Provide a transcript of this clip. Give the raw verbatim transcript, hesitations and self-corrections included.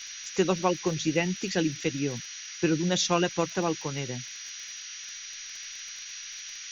Té dos balcons idèntics a l'inferior, però d'una sola porta balconera.